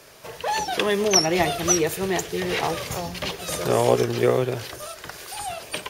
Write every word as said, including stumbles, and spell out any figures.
De är månader egentligen mer för de äter ju allt. Ja, ja, de gör det.